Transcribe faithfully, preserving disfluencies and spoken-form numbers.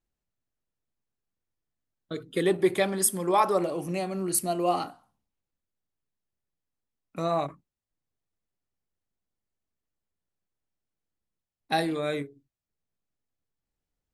الكليب كامل اسمه الوعد ولا اغنيه منه اللي اسمها الوعد؟ اه. ايوه ايوه.